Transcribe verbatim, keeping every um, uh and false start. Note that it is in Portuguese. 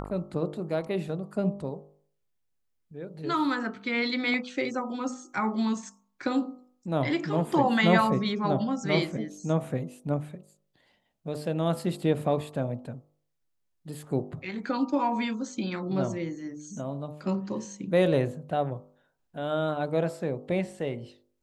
Cantou, tu gaguejou no cantor. Meu Não, Deus. mas é porque ele meio que fez algumas, algumas can... Ele Não, não cantou fez, meio não ao fez, vivo não, algumas não fez, vezes. não fez, não fez. Você não assistia Faustão, então. Desculpa. Ele cantou ao vivo, sim, algumas Não, vezes. não, não. Cantou, sim. Beleza, tá bom. Ah, agora sou eu. Pensei.